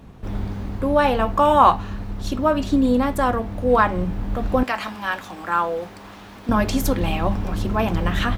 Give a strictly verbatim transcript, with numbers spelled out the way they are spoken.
ด้วยแล้วก็คิดว่าวิธีนี้น่าจะรบกวนรบกวนการทำงานของเราน้อยที่สุดแล้วหมอคิดว่าอย่างนั้นนะคะ